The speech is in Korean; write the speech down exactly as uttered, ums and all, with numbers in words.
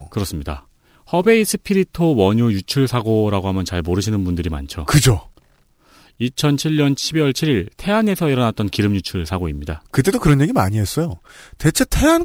그렇습니다. 허베이 스피리토 원유 유출 사고라고 하면 잘 모르시는 분들이 많죠. 그죠. 이천칠 년 십이월 칠일 태안에서 일어났던 기름 유출 사고입니다. 그때도 그런 얘기 많이 했어요. 대체 태안